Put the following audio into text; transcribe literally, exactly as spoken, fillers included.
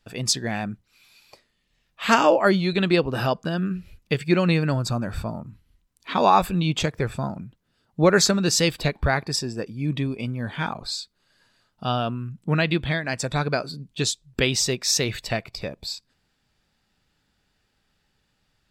of Instagram. How are you going to be able to help them if you don't even know what's on their phone? How often do you check their phone? What are some of the safe tech practices that you do in your house? Um, when I do parent nights, I talk about just basic safe tech tips.